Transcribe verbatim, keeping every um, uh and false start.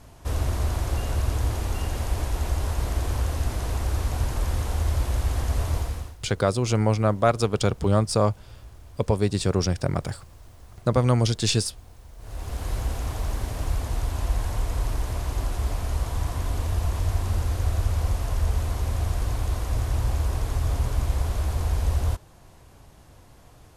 przekazu, że można bardzo wyczerpująco opowiedzieć o różnych tematach. Na pewno możecie się sp-